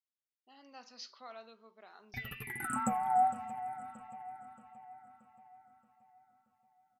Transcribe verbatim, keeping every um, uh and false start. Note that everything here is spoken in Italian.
È andato a scuola dopo pranzo.